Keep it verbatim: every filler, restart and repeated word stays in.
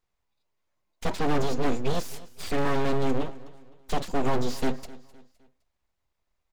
quatre-vingt-dix-neuf bis, chemin Magnéron, quatre-vingt-dix-sept.